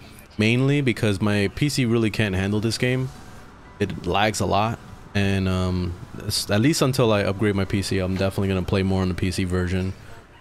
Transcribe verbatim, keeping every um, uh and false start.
mainly because my P C really can't handle this game. It lags a lot, and um, at least until I upgrade my P C, I'm definitely gonna play more on the P C version.